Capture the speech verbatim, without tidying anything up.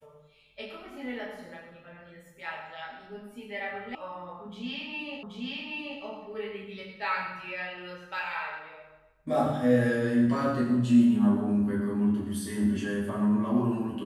E come si relaziona con i palloni da spiaggia? Li considera colleghi o cugini, cugini oppure dei dilettanti allo sparaglio? Ma eh, in parte cugini, ma comunque è molto più semplice, fanno un lavoro molto